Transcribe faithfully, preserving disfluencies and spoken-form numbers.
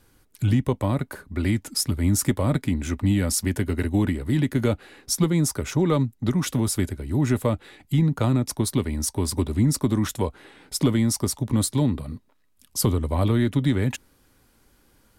Lipa park, Bled slovenski park in župnija svetega Gregorija Velikega, slovenska šola, društvo svetega Jožefa in kanadsko-slovensko zgodovinsko društvo, slovenska skupnost London. Sodelovalo je tudi več